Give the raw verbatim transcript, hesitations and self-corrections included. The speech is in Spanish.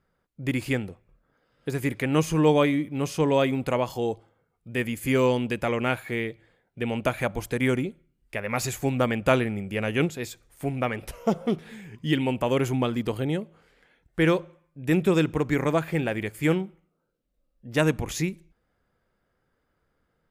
dirigiendo. Es decir, que no solo hay, no solo hay un trabajo de edición, de talonaje, de montaje a posteriori, que además es fundamental en Indiana Jones, es fundamental, y el montador es un maldito genio, pero dentro del propio rodaje, en la dirección, ya de por sí,